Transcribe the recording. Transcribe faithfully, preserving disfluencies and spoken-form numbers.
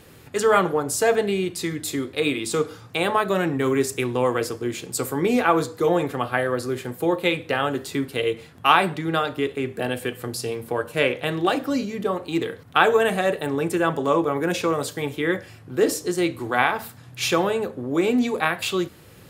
is around one seventy to two eighty. So am I gonna notice a lower resolution? So for me, I was going from a higher resolution four K down to two K. I do not get a benefit from seeing four K, and likely you don't either. I went ahead and linked it down below, but I'm gonna show it on the screen here. This is a graph showing when you actually